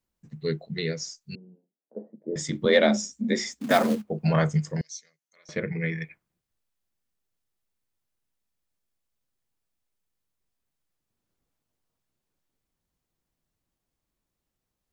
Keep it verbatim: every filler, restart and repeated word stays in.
tipo de comidas. Así que si pudieras des- darme un poco más de información para hacerme una idea.